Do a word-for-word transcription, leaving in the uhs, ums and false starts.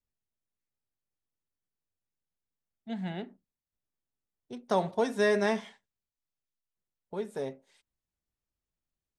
Uhum. Então, pois é, né? Pois é.